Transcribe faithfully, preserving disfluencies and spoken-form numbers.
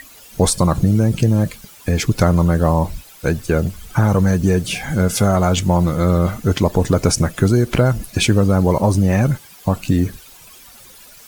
osztanak mindenkinek, és utána meg a, egy ilyen három egy-egy felállásban öt lapot letesznek középre, és igazából az nyer, aki